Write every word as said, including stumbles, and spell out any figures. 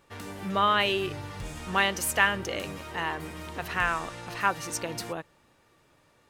my my understanding um, of how of how this is going to work